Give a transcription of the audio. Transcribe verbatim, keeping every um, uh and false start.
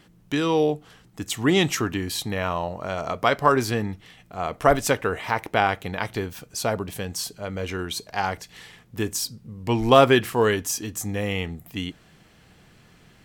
bill that's reintroduced now, uh, a bipartisan uh, Private Sector Hackback and Active Cyber Defense uh, Measures Act that's beloved for its its name, the